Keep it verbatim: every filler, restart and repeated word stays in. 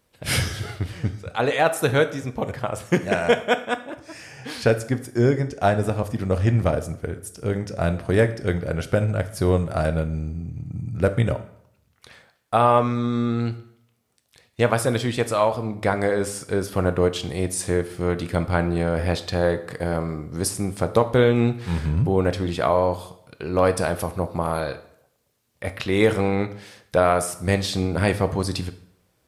Alle Ärzte, hört diesen Podcast. Ja. Schatz, gibt es irgendeine Sache, auf die du noch hinweisen willst? Irgendein Projekt, irgendeine Spendenaktion, einen Let me know. Ähm, ja, was ja natürlich jetzt auch im Gange ist, ist von der Deutschen AIDS-Hilfe die Kampagne Hashtag ähm, Wissen verdoppeln, mhm. wo natürlich auch Leute einfach nochmal erklären, dass Menschen H I V-positive